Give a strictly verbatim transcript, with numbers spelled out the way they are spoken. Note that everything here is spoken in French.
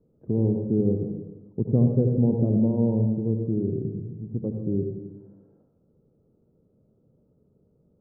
Tu vois, où tu, où tu encaisses mentalement, tu vois, tu, je sais pas, tu,